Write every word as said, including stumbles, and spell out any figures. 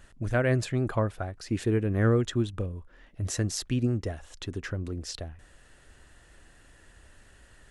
Without answering Carfax, he fitted an arrow to his bow and sent speeding death to the trembling stag.